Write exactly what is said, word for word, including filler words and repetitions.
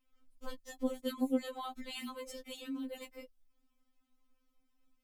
மத்த பொருத்தமுள்ள மாப்பிள்ளையாக வச்சிருக்க என் மகளுக்கு